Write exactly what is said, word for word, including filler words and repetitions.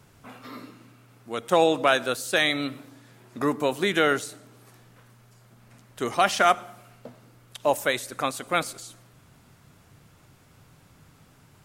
were told by the same group of leaders to hush up or face the consequences.